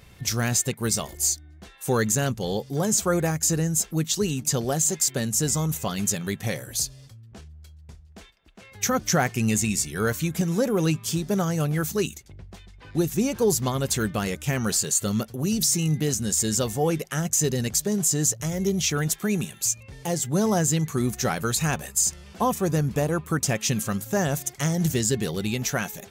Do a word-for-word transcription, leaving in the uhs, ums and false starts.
Drastic results. For example, less road accidents, which lead to less expenses on fines and repairs. Truck tracking is easier if you can literally keep an eye on your fleet. With vehicles monitored by a camera system, we've seen businesses avoid accident expenses and insurance premiums, as well as improve drivers' habits, offer them better protection from theft and visibility in traffic.